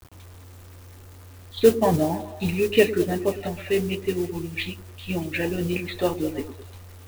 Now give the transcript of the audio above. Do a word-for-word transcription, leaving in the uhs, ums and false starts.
Cependant, il y eut quelques importants faits météorologiques qui ont jalonné l'histoire de Ré.